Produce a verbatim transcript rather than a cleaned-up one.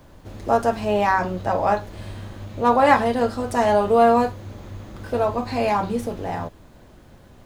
เราจะพยายามแต่ว่าเราก็อยากให้เธอเข้าใจเราด้วยว่าคือเราก็พยายามที่สุดแล้ว